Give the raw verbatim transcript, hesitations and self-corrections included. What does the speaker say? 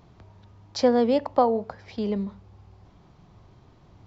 человек паук фильм